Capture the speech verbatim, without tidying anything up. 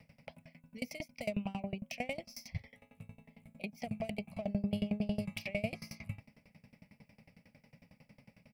This is the Maui dress. It's a bodycon mini dress.